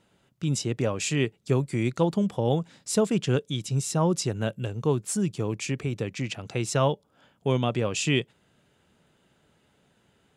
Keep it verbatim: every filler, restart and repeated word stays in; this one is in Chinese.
并且表示，由于高通膨，消费者已经削减了能够自由支配的日常开销。沃尔玛表示，